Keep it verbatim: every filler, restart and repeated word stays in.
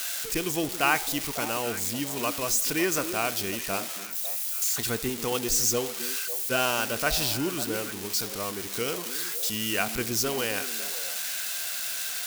Tendo voltar aqui pro canal ao vivo, lá pelas três da tarde aí, tá? A gente vai ter então a decisão da, da taxa de juros, né, do Banco Central americano, que a previsão é